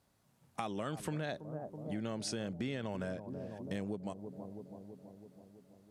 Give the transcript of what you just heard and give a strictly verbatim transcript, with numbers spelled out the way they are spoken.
I learned from that, you know what I'm saying, being on that, and with my